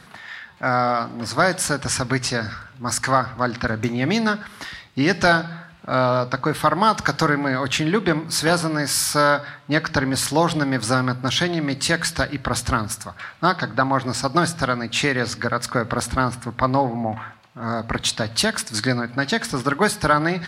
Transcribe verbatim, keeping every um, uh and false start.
Называется это событие «Москва» Вальтера Беньямина. И это такой формат, который мы очень любим, связанный с некоторыми сложными взаимоотношениями текста и пространства. Да, когда можно, с одной стороны, через городское пространство по-новому э, прочитать текст, взглянуть на текст, а с другой стороны,